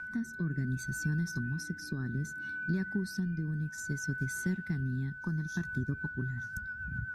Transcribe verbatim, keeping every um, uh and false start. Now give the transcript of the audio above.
Estas organizaciones homosexuales le acusan de un exceso de cercanía con el Partido Popular.